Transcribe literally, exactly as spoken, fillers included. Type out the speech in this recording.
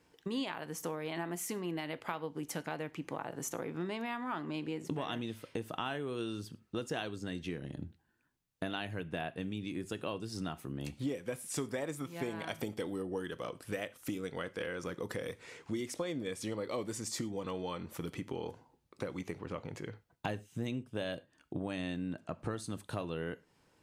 me out of the story, and I'm assuming that it probably took other people out of the story, but maybe I'm wrong. Maybe it's better. Well, I mean, if if I was, let's say I was Nigerian, and I heard that immediately, it's like, oh, this is not for me. Yeah, that's so that is the yeah. thing I think that we're worried about. That feeling right there is like, okay, we explain this, and you're like, oh, this is two one oh one for the people that we think we're talking to. I think that when a person of color